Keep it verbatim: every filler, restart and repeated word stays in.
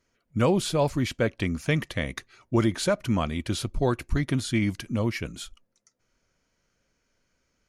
No self-respecting think tank would accept money to support preconceived notions.